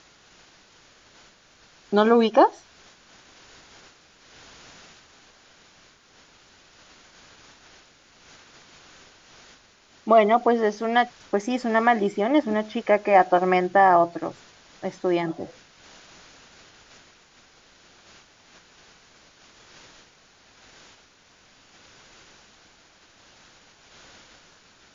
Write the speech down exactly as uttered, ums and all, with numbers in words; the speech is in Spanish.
¿No lo ubicas? Bueno, pues es una, pues sí, es una maldición, es una chica que atormenta a otros estudiantes.